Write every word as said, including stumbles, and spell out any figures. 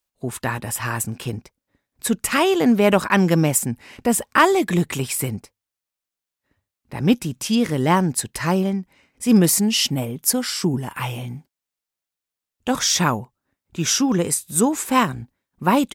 ruft da das Hasenkind. »Zu teilen wär doch angemessen, dass alle glücklich sind.« Damit die Tiere lernen zu teilen, sie müssen schnell zur Schule eilen. Doch schau, die Schule ist so fern, weit